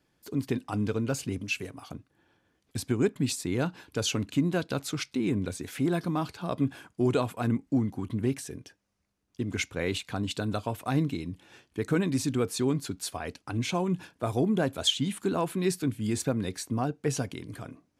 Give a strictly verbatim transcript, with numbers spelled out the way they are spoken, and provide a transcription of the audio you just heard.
und den anderen das Leben schwer machen. Es berührt mich sehr, dass schon Kinder dazu stehen, dass sie Fehler gemacht haben oder auf einem unguten Weg sind. Im Gespräch kann ich dann darauf eingehen. Wir können die Situation zu zweit anschauen, warum da etwas schiefgelaufen ist und wie es beim nächsten Mal besser gehen kann.